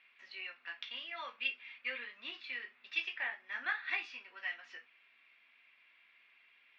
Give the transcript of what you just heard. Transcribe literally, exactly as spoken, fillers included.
じゅうよっか金曜日夜にじゅういちじから生配信でございます。